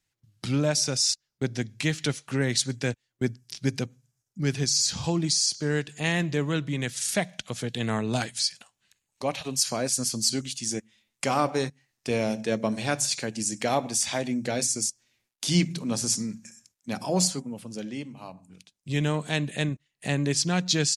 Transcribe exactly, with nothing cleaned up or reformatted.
bless us with the gift of grace, with the with with the with His Holy Spirit, and there will be an effect of it in our lives. You know? Gott hat uns verheißen, dass uns wirklich diese Gabe der der Barmherzigkeit, diese Gabe des Heiligen Geistes gibt und dass es ein, eine Auswirkung auf unser Leben haben wird. You know, and and and it's not just